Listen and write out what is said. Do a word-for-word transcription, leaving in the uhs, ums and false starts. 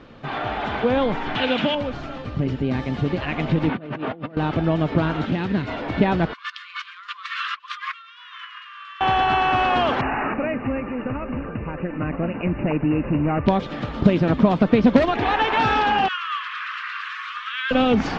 Well, and the ball was... Plays it to Akintunde. Akintunde plays the overlap and run of Brandon Kavanagh. Kavanagh. Patrick McDonough inside the eighteen yard box. Plays it across the face of goal. McDonough! It does!